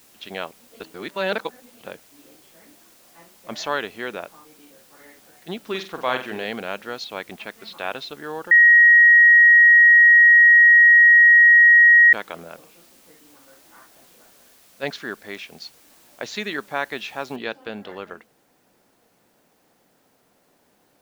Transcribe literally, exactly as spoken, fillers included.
reaching out. I'm sorry to hear that. Can you please provide your name and address so I can check the status of your order? Check on that. Thanks for your patience. I see that your package hasn't yet been delivered.